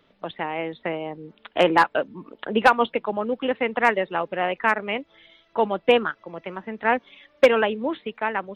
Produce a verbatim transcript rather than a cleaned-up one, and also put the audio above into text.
O sea, es eh, el, digamos que como núcleo central es la ópera de Carmen, como tema, como tema central, pero la música, la música